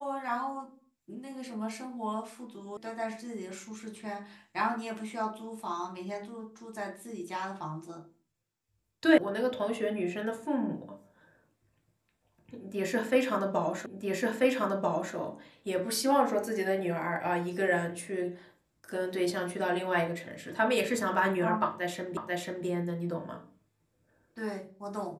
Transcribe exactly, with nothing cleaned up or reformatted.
然后那个什么生活富足，待在自己的舒适圈，然后你也不需要租房，每天住住在自己家的房子。对，我那个同学女生的父母也是非常的保守，也是非常的保守，也不希望说自己的女儿啊、呃、一个人去跟对象去到另外一个城市，他们也是想把女儿绑在身边，在身边的，你懂吗？对，我懂。